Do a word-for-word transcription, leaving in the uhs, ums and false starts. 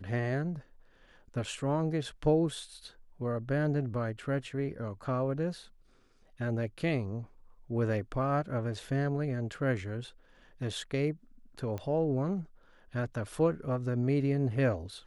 hand. The strongest posts were abandoned by treachery or cowardice, and the king, with a part of his family and treasures, escaped to Holwan at the foot of the Median hills.